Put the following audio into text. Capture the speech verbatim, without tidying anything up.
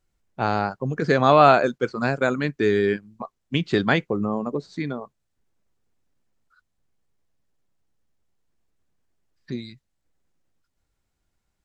a, ¿cómo que se llamaba el personaje realmente? Ma- Mitchell, Michael, ¿no? Una cosa así, ¿no? Sí,